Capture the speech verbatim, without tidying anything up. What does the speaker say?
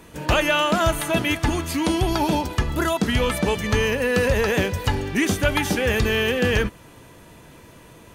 A ja sam i kuću propio zbog nje, ništa više ne.